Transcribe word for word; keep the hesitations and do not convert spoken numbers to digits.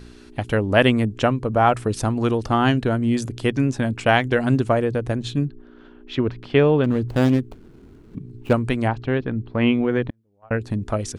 After letting it jump about for some little time to amuse the kittens and attract their undivided attention, she would kill and return it, jumping after it and playing with it in the water to entice it.